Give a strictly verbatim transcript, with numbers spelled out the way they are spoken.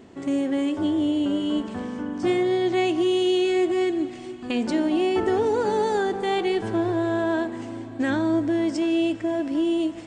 जो